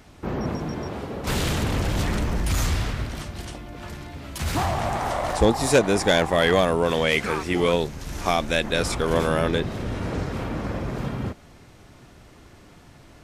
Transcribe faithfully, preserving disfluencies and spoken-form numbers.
So once you set this guy on fire, you want to run away because he will pop that desk or run around it.